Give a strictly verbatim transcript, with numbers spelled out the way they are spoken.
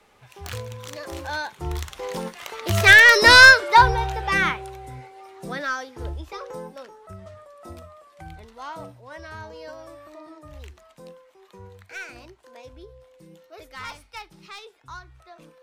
No, uh, Isan, no! Don't lift the bag! One all you hold. Isan, no. And one, one all you hold me. And maybe the guy that takes on the